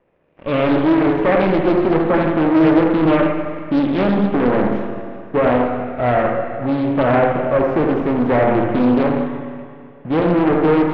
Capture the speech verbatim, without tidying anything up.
And we were starting to get to the point where we were looking at the influence that uh, we had as citizens of the kingdom. Then we were very